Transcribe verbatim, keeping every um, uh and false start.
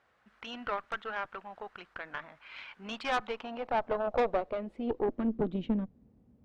तीन डॉट पर जो है आप लोगों को क्लिक करना है। नीचे आप देखेंगे तो आप लोगों को वैकेंसी, ओपन पोजीशन